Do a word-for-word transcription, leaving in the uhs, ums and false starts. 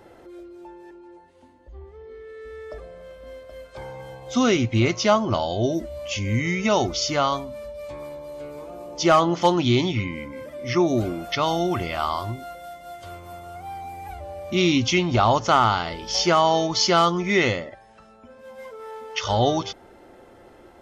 醉别江楼菊又香，江风引雨入周梁。忆君遥在潇湘月，愁